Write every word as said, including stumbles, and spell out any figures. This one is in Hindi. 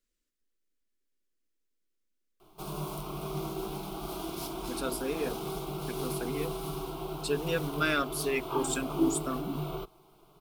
अच्छा सही है, फिर तो सही है। चलिए मैं आपसे एक क्वेश्चन पूछता हूँ।